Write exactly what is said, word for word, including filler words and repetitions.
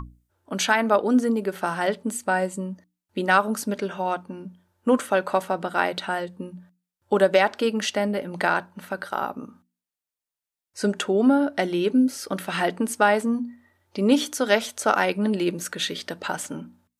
Und scheinbar unsinnige Verhaltensweisen wie Nahrungsmittelhorten, Notfallkoffer bereithalten oder Wertgegenstände im Garten vergraben. Symptome, Erlebens- und Verhaltensweisen, die nicht so recht zur eigenen Lebensgeschichte passen